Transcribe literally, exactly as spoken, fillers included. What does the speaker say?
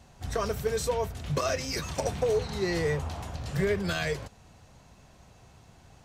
Trying to finish off, buddy. Oh, yeah. Good night.